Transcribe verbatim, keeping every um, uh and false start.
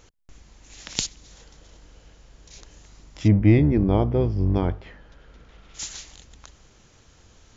Тебе не надо знать.